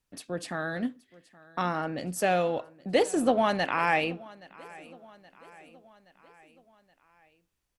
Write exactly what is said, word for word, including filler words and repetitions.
return. Um, and so this is the one that I